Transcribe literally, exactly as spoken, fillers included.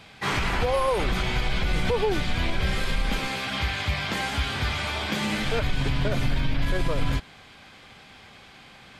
Whoa! Hey, bud.